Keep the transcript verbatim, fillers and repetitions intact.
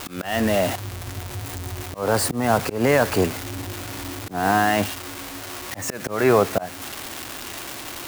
मैंने और रस्में अकेले अकेले नहीं, ऐसे थोड़ी होता है।